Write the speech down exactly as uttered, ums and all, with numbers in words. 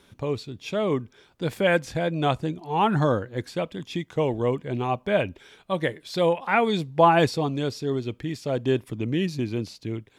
Posts that showed the feds had nothing on her except that she co-wrote an op-ed. Okay, so I was biased on this. There was a piece I did for the Mises Institute